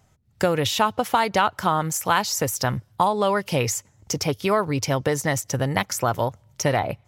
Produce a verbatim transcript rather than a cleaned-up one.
Go to shopify.com slash system, all lowercase, to take your retail business to the next level today.